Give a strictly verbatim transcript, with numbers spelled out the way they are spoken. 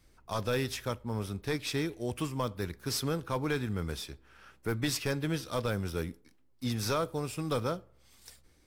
Adayı çıkartmamızın tek şeyi otuz maddeli kısmın kabul edilmemesi. Ve biz kendimiz adayımızda imza konusunda da